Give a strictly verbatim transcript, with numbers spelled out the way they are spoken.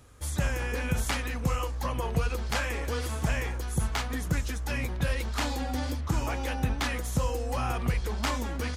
In the city where I'm from, I wear the pants. pants. These bitches think they cool, cool. I got the dick, so I make the rules.